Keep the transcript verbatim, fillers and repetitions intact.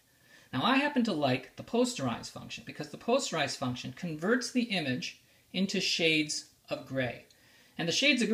Now I happen to like the posterize function because the posterize function converts the image into shades of gray. And the shades of